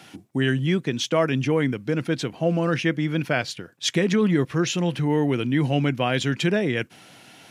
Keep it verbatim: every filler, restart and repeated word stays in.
where you can start enjoying the benefits of homeownership even faster. Schedule your personal tour with a new home advisor today at